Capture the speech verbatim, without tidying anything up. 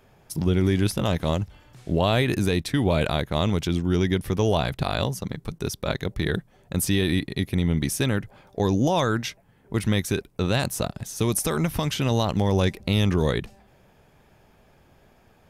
It's literally just an icon. Wide is a two wide icon, which is really good for the live tiles. Let me put this back up here and see it, it can even be centered. Or large, which makes it that size. So it's starting to function a lot more like Android.